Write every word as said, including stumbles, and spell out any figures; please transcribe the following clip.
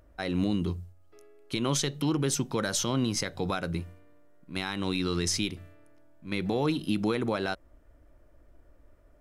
al mundo, que no se turbe su corazón ni se acobarde. Me han oído decir, me voy y vuelvo a la